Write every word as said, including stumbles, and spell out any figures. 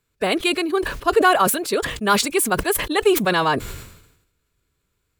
PAN کیکن ہُنٛد پھۄکہٕ دار آسُن چھ ناشتہٕ کس وقتس لطیف بناوان۔